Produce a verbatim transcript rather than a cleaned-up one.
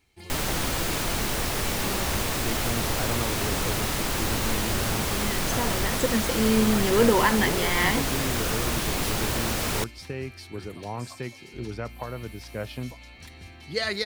Sao lại nãy chúng ta sẽ nhớ đồ ăn ở nhà ấy. Short steaks, was it long steaks? Was that part of a discussion? Yeah, yeah.